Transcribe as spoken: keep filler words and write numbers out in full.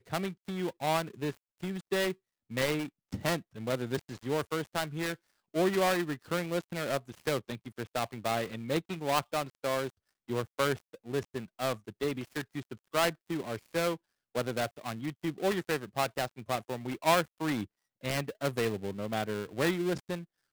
coming to you on this Tuesday, May tenth. And whether this is your first time here or you are a recurring listener of the show, thank you for stopping by and making Locked On Stars your first listen of the day. Be sure to subscribe to our show, whether that's on YouTube or your favorite podcasting platform. We are free and available no matter where you listen